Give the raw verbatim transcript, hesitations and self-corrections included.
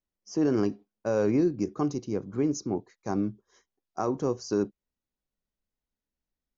Suddenly, a huge quantity of green smoke came out of the